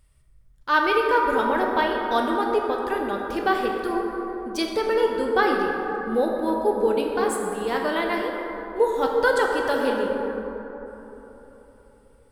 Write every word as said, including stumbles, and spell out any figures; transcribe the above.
America ଭ୍ରମଣ ପାଇଁ ଅନୁମତିପତ୍ର ନଥିବା ହେତୁ ଯେତେବେଳେ ଦୁବାଇରେ ମୋ ପୁଅକୁ ବୋର୍ଡିଂ ପାସ୍ ଦିଆଗଲା ନାହିଁ, ମୁଁ ହତଚକିତ ହେଲି।